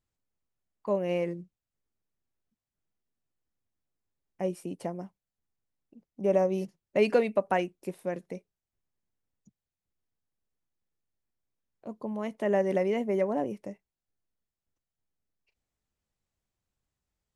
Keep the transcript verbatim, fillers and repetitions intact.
con él. Ay, sí, chama. Yo la vi. La vi con mi papá y qué fuerte. O como esta, la de La vida es bella. ¿Vos la viste?